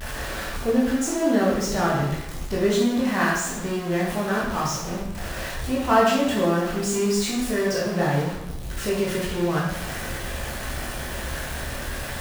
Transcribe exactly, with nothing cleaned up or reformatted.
When the principal note is dotted, division into halves being therefore not possible, the appoggiatura receives two-thirds of the value, figure fifty-one.